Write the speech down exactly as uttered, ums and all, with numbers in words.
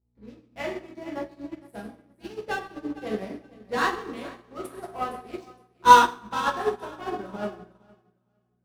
L Vijayalakshmi संग तीनटा film केलनि जाहि में हुस्न और इश्क आ बादल सफल रहल।